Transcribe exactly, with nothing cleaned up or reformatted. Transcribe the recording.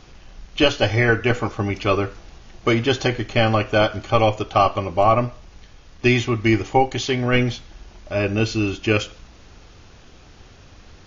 just a hair different from each other. But you just take a can like that and cut off the top and the bottom. These would be the focusing rings, and this is just